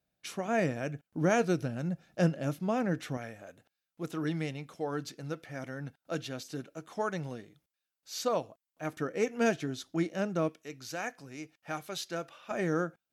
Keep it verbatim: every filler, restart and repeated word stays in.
triad rather than an F minor triad, with the remaining chords in the pattern adjusted accordingly. So, after eight measures, we end up exactly half a step higher